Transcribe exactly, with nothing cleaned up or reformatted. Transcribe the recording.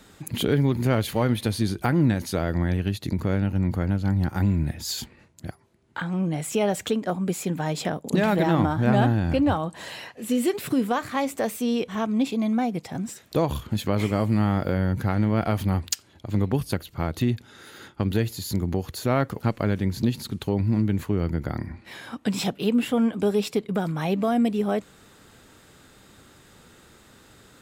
Schönen guten Tag, ich freue mich, dass Sie Agnes sagen, weil die richtigen Kölnerinnen und Kölner sagen ja Agnes. Ja. Agnes, ja, das klingt auch ein bisschen weicher und ja, wärmer. Genau. Ja, ne? ja, ja. genau. Sie sind früh wach, heißt das, Sie haben nicht in den Mai getanzt? Doch, ich war sogar auf einer äh, Karneval, auf einer, auf einer Geburtstagsparty am sechzigsten Geburtstag, habe allerdings nichts getrunken und bin früher gegangen. Und ich habe eben schon berichtet über Maibäume, die heute